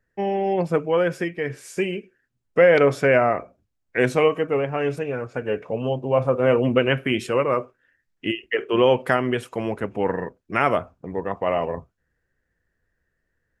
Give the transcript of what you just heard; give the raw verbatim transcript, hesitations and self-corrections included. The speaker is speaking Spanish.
No se puede decir que sí, pero o sea, eso es lo que te deja de enseñanza, que cómo tú vas a tener un beneficio, ¿verdad? Y que tú lo cambies como que por nada, en pocas palabras.